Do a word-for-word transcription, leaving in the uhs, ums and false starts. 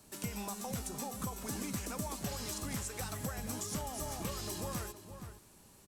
Gave my own to hook up with me. Now I'm on your screens, I got a brand new song. Learn the word.